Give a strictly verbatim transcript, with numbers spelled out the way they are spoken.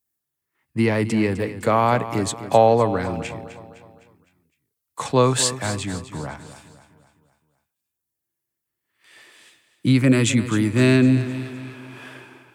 The idea that God is all around you, close as your breath. Even as you breathe in,